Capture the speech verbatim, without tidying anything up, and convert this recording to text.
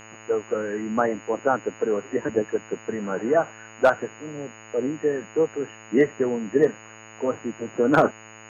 că e mai importantă preoția decât primăria, dacă spune, părinte, totuși este un drept constituțional